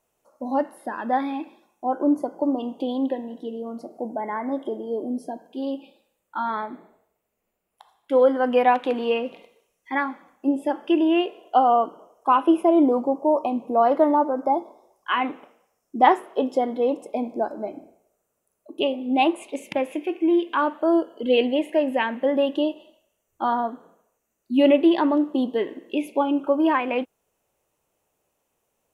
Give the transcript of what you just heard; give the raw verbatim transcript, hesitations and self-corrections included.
बहुत ज़्यादा हैं और उन सबको मेंटेन करने के लिए, उन सबको बनाने के लिए, उन सब के टोल वगैरह के लिए, है ना, इन सब के लिए काफ़ी सारे लोगों को एम्प्लॉय करना पड़ता है and thus it generates employment. Okay, next specifically आप रेलवेज़ का एग्जांपल देके यूनिटी अमंग पीपल, इस पॉइंट को भी हाईलाइट